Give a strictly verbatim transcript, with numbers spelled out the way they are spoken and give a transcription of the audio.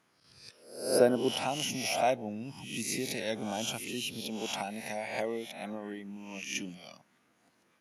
Seine botanischen Beschreibungen publizierte er gemeinschaftlich mit dem Botaniker Harold Emery Moore Junior